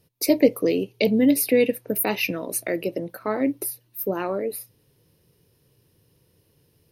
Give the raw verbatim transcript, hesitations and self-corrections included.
Typically, administrative professionals are given cards, flowers.